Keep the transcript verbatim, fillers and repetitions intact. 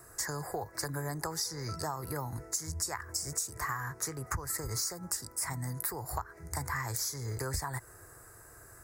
车祸，整个人都是要用支架支起他支离破碎的身体才能作画，但他还是留下了